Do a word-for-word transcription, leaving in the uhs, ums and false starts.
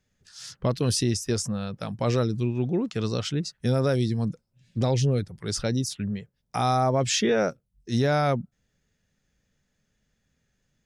Потом все, естественно, там пожали друг другу руки, разошлись. Иногда, видимо, должно это происходить с людьми. А вообще я